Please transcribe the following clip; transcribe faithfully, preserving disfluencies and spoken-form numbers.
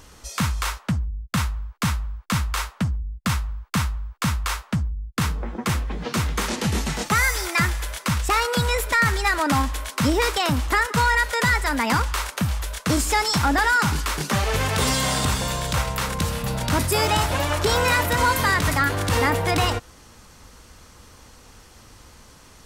岐阜県観光ラップバージョンだよ。一緒に踊ろう。途中でキングラスホッパーズがラップで